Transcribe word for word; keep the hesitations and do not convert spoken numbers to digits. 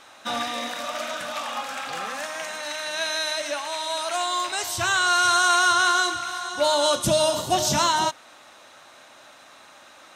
آرامشم با تو خوشم